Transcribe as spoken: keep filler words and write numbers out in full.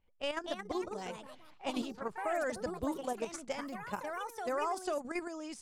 and the and bootleg, bootleg, and he prefers the bootleg extended cut. They're also, They're also re-released